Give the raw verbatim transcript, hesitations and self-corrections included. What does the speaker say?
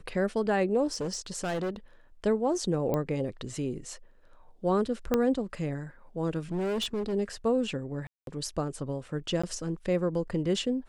careful diagnosis decided there was no organic disease. Want of parental care, want of nourishment and exposure were held responsible for Jeff's unfavorable condition